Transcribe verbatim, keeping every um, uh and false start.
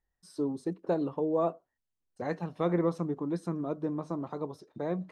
وستة اللي هو ساعتها الفجر مثلا بيكون لسه مقدم مثلا حاجة بسيطة، فاهم